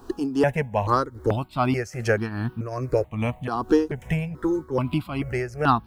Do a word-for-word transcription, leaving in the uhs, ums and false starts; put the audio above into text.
India के बाहर बहुत सारी ऐसी जगह हैं नॉन पॉपुलर जहाँ पे fifteen to twenty five days में आप